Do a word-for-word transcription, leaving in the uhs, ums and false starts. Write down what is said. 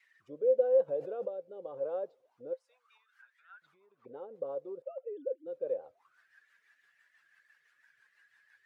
જુબેદાએ હૈદરાબાદના મહારાજ નરસિંહગીર હજરાજગીર જ્ઞાન બહાદુર સાથે લગ્ન કર્યા.